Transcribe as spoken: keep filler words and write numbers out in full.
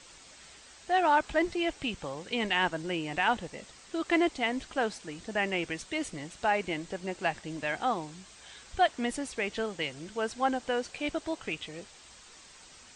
There are plenty of people, in Avonlea and out of it, who can attend closely to their neighbours' business by dint of neglecting their own, but Missus Rachel Lynde was one of those capable creatures